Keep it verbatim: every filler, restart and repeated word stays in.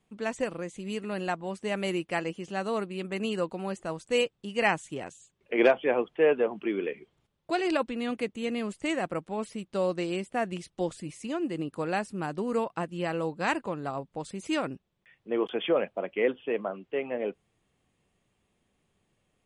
Un placer recibirlo en La Voz de América. Legislador, bienvenido. ¿Cómo está usted? Y gracias. Gracias a usted, es un privilegio. ¿Cuál es la opinión que tiene usted a propósito de esta disposición de Nicolás Maduro a dialogar con la oposición? Negociaciones para que él se mantenga en el